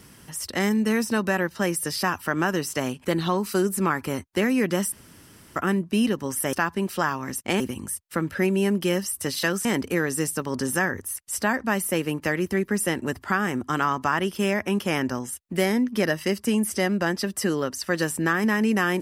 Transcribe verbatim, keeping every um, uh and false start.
And there's no better place to shop for Mother's Day than Whole Foods Market. They're your destination for unbeatable shopping flowers and savings. From premium gifts to shows and irresistible desserts. Start by saving thirty-three percent with Prime on all body care and candles. Then get a fifteen stem bunch of tulips for just nine ninety-nine